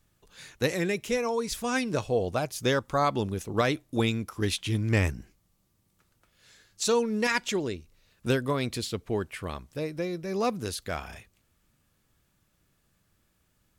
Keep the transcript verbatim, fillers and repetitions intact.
They, and they can't always find the hole. That's their problem with right-wing Christian men. So naturally, they're going to support Trump. They, they, they love this guy.